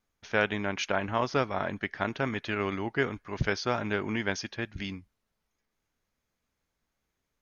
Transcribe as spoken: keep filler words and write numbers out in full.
Ferdinand Steinhauser war ein bekannter Meteorologe und Professor an der Universität Wien.